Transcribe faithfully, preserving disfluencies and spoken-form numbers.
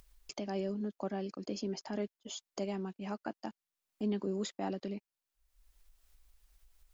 ega jõudnud korralikult esimest harjutust tegemagi hakata, enne kui uus peale tuli.